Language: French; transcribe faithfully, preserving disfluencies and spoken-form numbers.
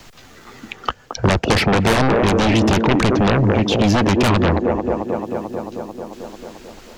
L'approche moderne est d'éviter complètement d'utiliser des cardans.